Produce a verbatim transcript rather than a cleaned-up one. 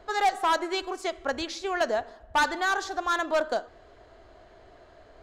സാധ്യതയെക്കുറിച്ച് പ്രതീക്ഷയുള്ളത് പതിനാറ് ശതമാനം പേർക്ക്.